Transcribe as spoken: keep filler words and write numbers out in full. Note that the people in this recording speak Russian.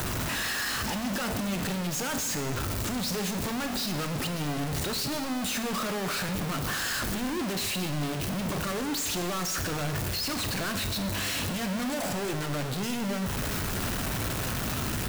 А никак не экранизации, пусть даже по мотивам книги, то снова ничего хорошего. Природа в фильме не по-колымски ласково, все в травке, ни одного хвойного дерева.